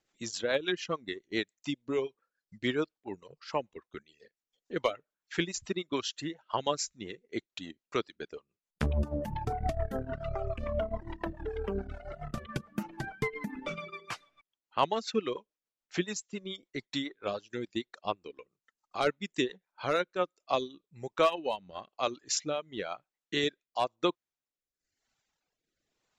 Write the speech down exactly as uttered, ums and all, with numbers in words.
ইসরায়েলের সঙ্গে এর তীব্র বিরোধপূর্ণ সম্পর্ক নিয়ে। এবার ফিলিস্তিনি গোষ্ঠী হামাস নিয়ে একটি প্রতিবেদন। হামাস হলো ফিলিস্তিনি একটি রাজনৈতিক আন্দোলন। আরবিতে হারাকাত আল মুকাওয়ামা আল ইসলামিয়া এর আদ্য